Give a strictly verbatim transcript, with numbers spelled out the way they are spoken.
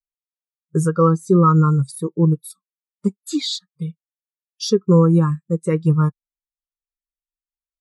Заголосила она на всю улицу. Да тише ты! Шикнула я, натягивая